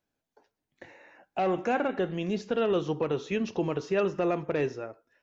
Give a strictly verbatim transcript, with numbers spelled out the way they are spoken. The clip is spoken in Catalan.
El càrrec administra les operacions comercials de l'empresa.